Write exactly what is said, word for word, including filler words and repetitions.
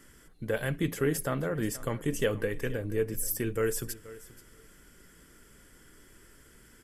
The M P three standard is completely outdated, and yet it's still very successful.